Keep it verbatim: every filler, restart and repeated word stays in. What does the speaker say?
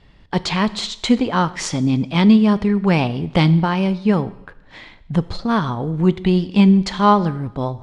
Attached to the oxen in any other way than by a yoke, the plough would be intolerable.